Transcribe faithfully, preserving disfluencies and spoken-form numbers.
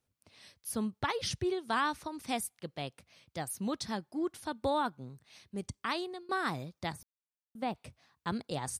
Zum Beispiel war vom Festgebäck das Mutter gut verborgen, mit einem Mal das weg am ersten